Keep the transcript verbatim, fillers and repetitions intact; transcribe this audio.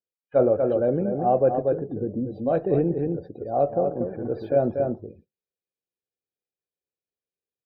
Charlotte Fleming arbeitet überdies weiterhin für das Theater und für das Fernsehen.